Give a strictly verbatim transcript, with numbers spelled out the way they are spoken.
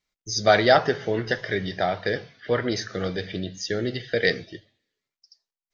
Svariate fonti accreditate forniscono definizioni differenti.